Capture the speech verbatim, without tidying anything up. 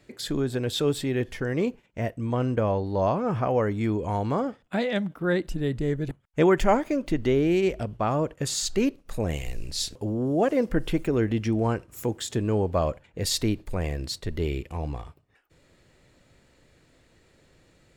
who is an associate attorney at Mundahl Law. How are you, Alma? I am great today, David. And we're talking today about estate plans. What in particular did you want folks to know about estate plans today, Alma?